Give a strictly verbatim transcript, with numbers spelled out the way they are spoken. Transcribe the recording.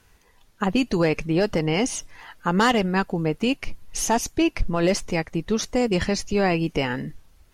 Adituek diotenez, hamar emakumetik zazpik molestiak dituzte digestioa egitean.